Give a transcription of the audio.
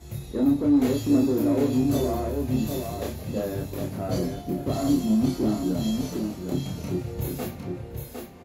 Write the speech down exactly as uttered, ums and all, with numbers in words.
Eu não conheço, mas eu já ouvi falar, ouvi falar dessa, cara. Muito ampla, muito ampla.